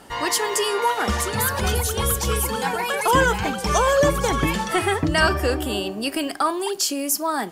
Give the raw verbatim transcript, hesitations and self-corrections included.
Which one do you want? All of them! All of them! No cooking. You can only choose one.